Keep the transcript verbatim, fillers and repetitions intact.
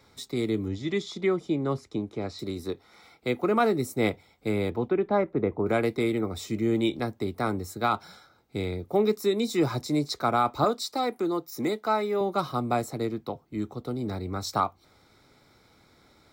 している無印良品のスキンケアシリーズ。えー、これまでですね、えー、ボトルタイプでこう売られているのが主流になっていたんですが、えー、今月にじゅうはちにちからパウチタイプの詰め替え用が販売されるということになりました。